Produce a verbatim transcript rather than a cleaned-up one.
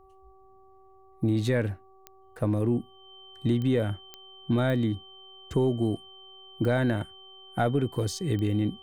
Niger, Kamaru, Libya, Mali, Togo, Ghana, Ivory Coast e Benin.